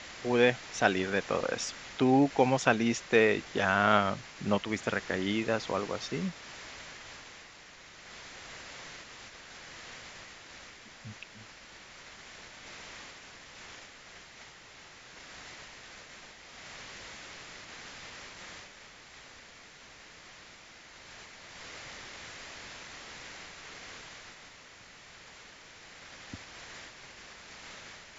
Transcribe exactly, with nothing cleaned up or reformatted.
pude salir de todo eso. ¿Tú cómo saliste? ¿Ya no tuviste recaídas o algo así?